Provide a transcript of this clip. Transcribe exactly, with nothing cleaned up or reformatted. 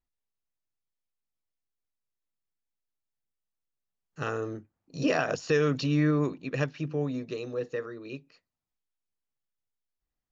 Um, yeah, so do you, you have people you game with every week?